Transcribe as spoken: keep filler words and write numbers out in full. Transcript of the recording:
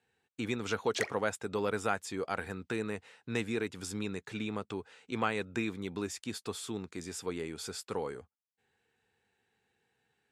І він вже хоче провести доларизацію Аргентини, не вірить в зміни клімату і має дивні близькі стосунки зі своєю сестрою.